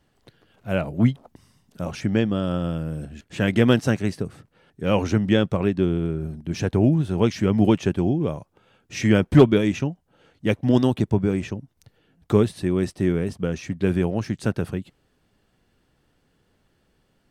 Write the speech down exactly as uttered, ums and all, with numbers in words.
Alors oui, alors je suis même un, je suis un gamin de Saint-Christophe. Et alors j'aime bien parler de, de Châteauroux, c'est vrai que je suis amoureux de Châteauroux. Alors, je suis un pur berrichon, il n'y a que mon nom qui n'est pas berrichon. Coste, c'est O S T E S, ben, je suis de l'Aveyron, je suis de Saint-Affrique.